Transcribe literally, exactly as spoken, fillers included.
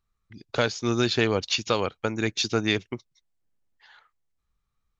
Karşısında da şey var. Çita var. Ben direkt çita diyelim.